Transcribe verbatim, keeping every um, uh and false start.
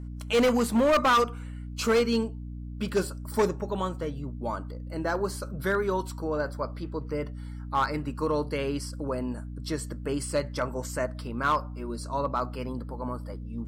And it was more about trading because for the Pokemons that you wanted. And that was very old school. That's what people did uh, in the good old days when just the base set, jungle set came out. It was all about getting the Pokemons that you